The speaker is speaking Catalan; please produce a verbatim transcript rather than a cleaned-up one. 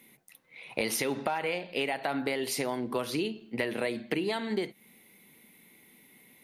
El seu pare era també el segon cosí del rei Príam de Tir.